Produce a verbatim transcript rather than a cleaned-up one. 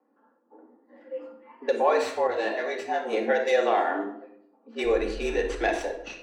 The boy swore that every time he heard the alarm, he would heed its message.